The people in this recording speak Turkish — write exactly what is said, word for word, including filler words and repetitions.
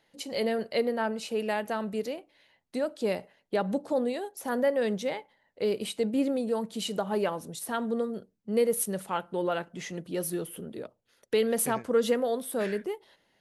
için en, en önemli şeylerden biri diyor ki ya bu konuyu senden önce e, işte bir milyon kişi daha yazmış. Sen bunun neresini farklı olarak düşünüp yazıyorsun diyor. Benim mesela projeme onu söyledi.